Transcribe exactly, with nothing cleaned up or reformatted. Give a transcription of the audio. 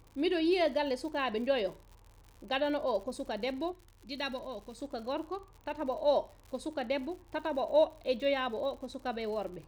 miɗo yiya galle sukaɓe joyo gadano o ko suka debbo diɗaɓo o ko suka gorko tataɓo o ko suka debbo tataɓo o e joyabo o ko sukaɓe worɓe